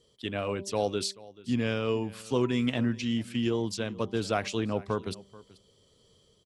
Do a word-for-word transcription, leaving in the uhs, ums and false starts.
you know, it's all this, you know, floating energy fields, and but there's actually no purpose.